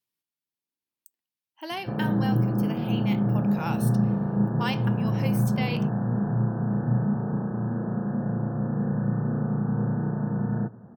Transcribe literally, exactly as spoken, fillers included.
Hello and welcome to the HeyNet podcast. I am your host today.